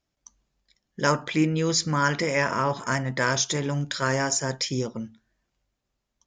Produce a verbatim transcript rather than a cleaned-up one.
Laut Plinius malte er auch eine Darstellung dreier Satyrn.